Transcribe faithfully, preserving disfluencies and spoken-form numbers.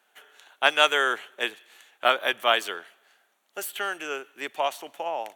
another ad, uh, advisor. Let's turn to the, the Apostle Paul.